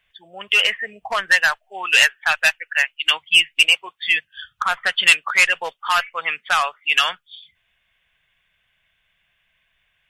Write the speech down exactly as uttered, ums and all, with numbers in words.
umuntu esimkhonze kakhulu as South Africa. You know, he's been able to carve such an incredible path for himself, you know.